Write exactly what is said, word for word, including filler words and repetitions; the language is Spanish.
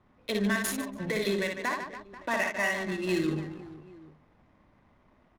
el máximo de libertad para cada individuo.